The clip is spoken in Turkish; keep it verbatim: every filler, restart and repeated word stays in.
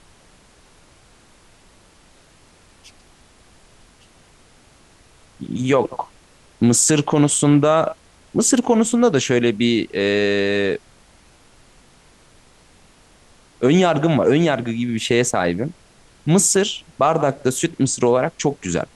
Yok. Mısır konusunda Mısır konusunda da şöyle bir e, ön yargım var. Ön yargı gibi bir şeye sahibim. Mısır bardakta süt mısır olarak çok güzel.